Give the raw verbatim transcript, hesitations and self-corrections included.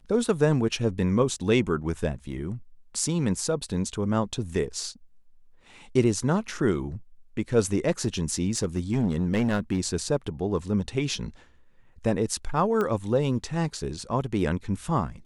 Those of them which have been most labored with that view seem in substance to amount to this: it is not true, because the exigencies of the Union may not be susceptible of limitation, that its power of laying taxes ought to be unconfined.